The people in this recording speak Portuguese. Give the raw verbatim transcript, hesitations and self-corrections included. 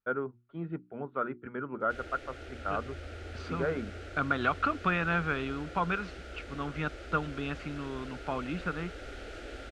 quinze pontos ali, primeiro lugar, já tá classificado. Isso e aí? É a melhor campanha, né, velho? O Palmeiras, tipo, não vinha tão bem assim no, no Paulista, né?